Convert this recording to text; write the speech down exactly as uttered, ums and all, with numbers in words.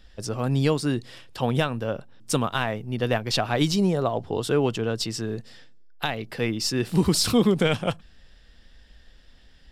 之后，你又是同样的这么爱你的两个小孩以及你的老婆，所以我觉得其实爱可以是复数的。